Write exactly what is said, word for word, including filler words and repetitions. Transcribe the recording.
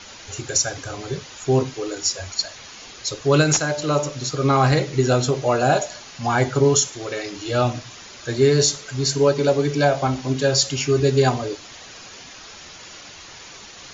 Thick साइडकारमध्ये four pollen sex आहे. So pollen सॅक्सला दुसरं नाव आहे, it is also called as मायक्रोस्पोरेंजियम. तर जे आधी सुरुवातीला बघितलं आपण कोणत्या टिश्यू होते त्यामध्ये